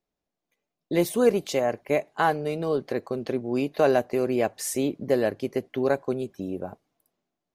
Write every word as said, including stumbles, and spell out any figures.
Le sue ricerche hanno inoltre contribuito alla teoria psi dell'architettura cognitiva.